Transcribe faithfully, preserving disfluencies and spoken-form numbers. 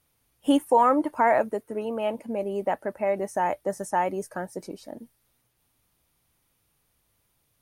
He formed part of the three-man committee that prepared the society's constitution.